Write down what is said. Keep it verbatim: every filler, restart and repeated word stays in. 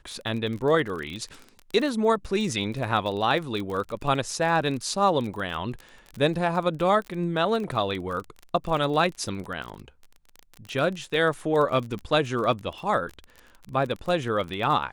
and embroideries, it is more pleasing to have a lively work upon a sad and solemn ground than to have a dark and melancholy work upon a lightsome ground. Judge therefore of the pleasure of the heart by the pleasure of the eye.